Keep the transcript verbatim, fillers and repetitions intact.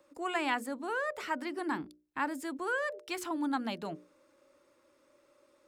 गलाया जोबोद हाद्रि गोनां आरो जोबोद गेसाव मोनामनाय दं।